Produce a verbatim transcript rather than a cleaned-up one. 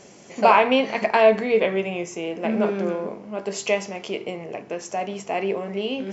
but I mean I I agree with everything you say like not to not to stress my kid in like the study study only